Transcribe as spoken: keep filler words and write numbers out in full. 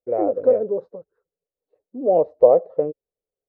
في كان العادة عنده وسطات. مواصلات خلينا